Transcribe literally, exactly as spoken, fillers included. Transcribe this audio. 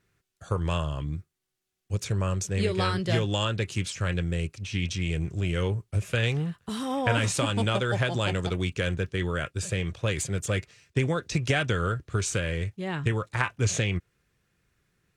her mom, what's her mom's name Yolanda. again? Yolanda keeps trying to make Gigi and Leo a thing. Oh. And I saw another headline over the weekend that they were at the same place. And it's like, they weren't together per se. Yeah. They were at the same